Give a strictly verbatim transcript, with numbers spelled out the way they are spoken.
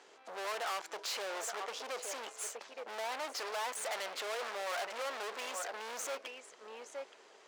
Ward off the chills with the heated seats. Manage less and enjoy more of your movies, music,